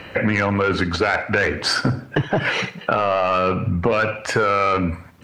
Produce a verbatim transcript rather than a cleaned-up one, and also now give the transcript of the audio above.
me on those exact dates. uh, but uh,